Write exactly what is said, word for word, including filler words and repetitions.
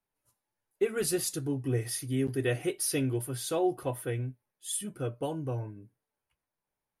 "Irresistible Bliss" yielded a hit single for soul coughing, "Super Bon Bon".